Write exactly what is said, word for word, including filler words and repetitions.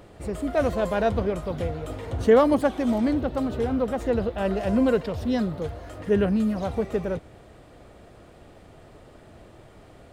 Necesita los aparatos de ortopedia. Llevamos a este momento, estamos llegando casi a los, al, al número ochocientos de los niños bajo este tratamiento.